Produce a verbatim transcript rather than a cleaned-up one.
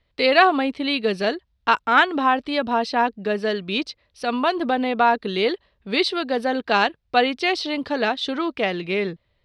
तेरह मैथिली गजल आ आन भारतीय भाषाक गजल बीच सम्बन्ध बनयबाक लेल विश्व गजलकार परिचय शृंखला शुरू कयल गेल।